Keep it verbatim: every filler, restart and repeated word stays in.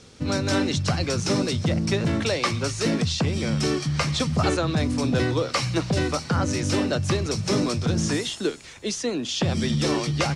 Men an ich steiger so ne Jacke klein, das seh ich hinge. Schon Wassermeng von der Brücke, ne Hofe Asi, so, das sind so fünfunddreißig Stück. Ich sind Champion, ja